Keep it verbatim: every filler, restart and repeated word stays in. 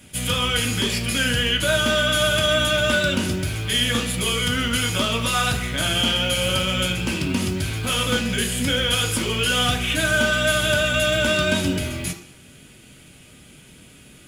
Dein Bestreben, die uns nur überwachen, haben nichts mehr zu lachen.